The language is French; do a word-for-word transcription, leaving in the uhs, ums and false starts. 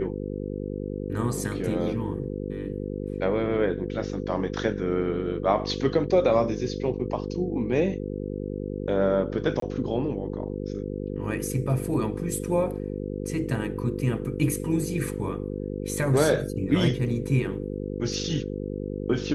Non, c'est Donc, euh, intelligent, hein. Mm. ah ouais, ouais, ouais. Donc là, ça me permettrait de, bah, un petit peu comme toi, d'avoir des espions un peu partout, mais euh, peut-être en plus grand nombre encore. C'est- Ouais, c'est pas faux. Et en plus, toi, tu sais, t'as un côté un peu explosif, quoi. Et ça aussi, Ouais, c'est une vraie oui, qualité, hein. aussi, aussi,